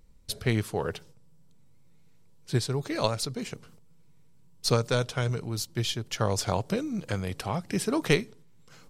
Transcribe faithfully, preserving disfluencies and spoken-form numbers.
pay for it. So they said, okay, I'll ask the bishop. So at that time, it was Bishop Charles Halpin, and they talked. They said, okay,